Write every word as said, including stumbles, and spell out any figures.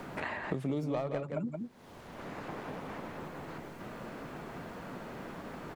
بفلوس بقى وكده.